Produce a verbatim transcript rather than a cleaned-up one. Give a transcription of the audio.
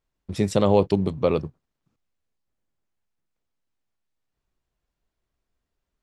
خمسين سنة هو توب في بلده.